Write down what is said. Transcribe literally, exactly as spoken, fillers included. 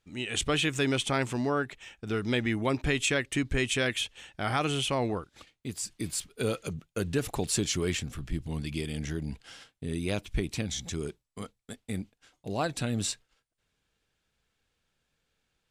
especially if they miss time from work? There may be one paycheck, two paychecks. Uh, how does this all work? It's it's a, a, a difficult situation for people when they get injured, and you know, you have to pay attention to it. And a lot of times,